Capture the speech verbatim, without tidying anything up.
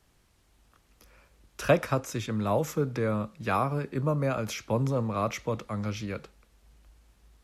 Trek hat sich im Laufe der Jahre immer mehr als Sponsor im Radsport engagiert.